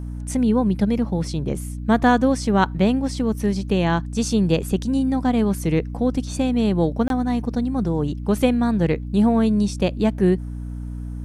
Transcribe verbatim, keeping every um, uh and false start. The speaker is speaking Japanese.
罪を認める方針です。また同氏は弁護士を通じてや自身で責任逃れをする公的声明を行わないことにも同意。ごせんまんドル、日本円にして約